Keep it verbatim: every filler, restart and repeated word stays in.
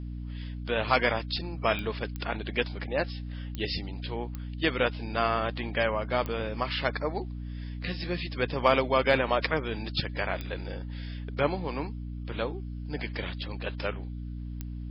በሀገራችን ባለው ፈጣን እድገት ምክንያት የሲሚንቶ የብረትና ድንጋይ ዋጋ በማሻቀቡ ከዚህ በፊት በተባለው ዋጋ ለማቅረብ እንቸገራለን በመሆኑም ብለው ንግግራቸውን ቀጠሉ